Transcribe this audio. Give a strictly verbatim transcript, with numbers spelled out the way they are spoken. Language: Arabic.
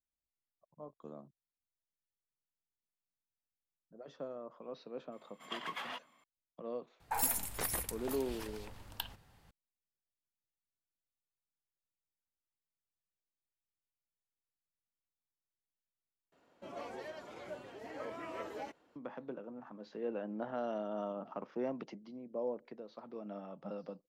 توكل. يا باشا خلاص يا باشا، انا اتخطيت يا باشا. خلاص. قولوا له. بحب الاغاني الحماسيه لانها حرفيا بتديني باور كده يا صاحبي، وانا ب- ب-